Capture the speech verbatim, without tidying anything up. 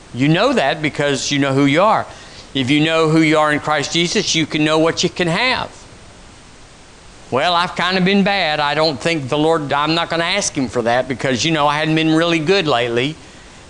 You know that because you know who you are. If you know who you are in Christ Jesus, you can know what you can have. Well, I've kind of been bad. I don't think the Lord, I'm not going to ask Him for that because, you know, I hadn't been really good lately.